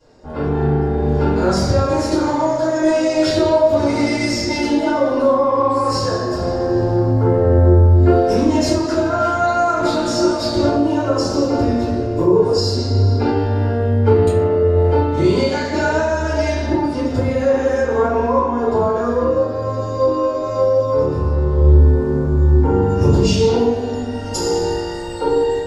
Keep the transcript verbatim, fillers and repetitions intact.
Распятый строками, что ввысь меня уносят, и мне все кажется, что не наступит осень, и никогда не будет прерван мой полет. Но почему?